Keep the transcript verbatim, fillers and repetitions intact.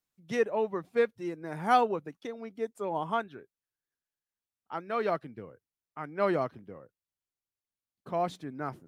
get over fifty and the hell with it. Can we get to one hundred? I know y'all can do it. I know y'all can do it. Cost you nothing.